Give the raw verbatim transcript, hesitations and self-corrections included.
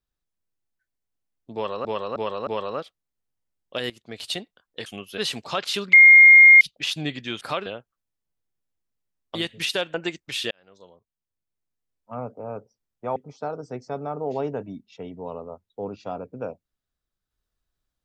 Bu aralar, bu aralar, bu aralar, bu aralar Ay'a gitmek için Exynos'u. Şimdi kaç yıl gitmiş, şimdi gidiyoruz. Kar ya. yetmişlerden de gitmiş yani o zaman. Evet evet. Ya altmışlarda seksenlerde olayı da bir şey bu arada. Soru işareti de.